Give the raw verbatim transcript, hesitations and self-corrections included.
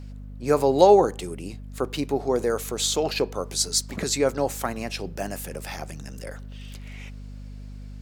You have a lower duty for people who are there for social purposes because you have no financial benefit of having them there.